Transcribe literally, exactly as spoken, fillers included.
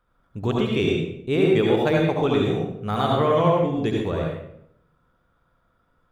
গতিকে এই ব্যৱসায়ীসকলেও নানা ধৰণৰ টোপ দেখুৱায়।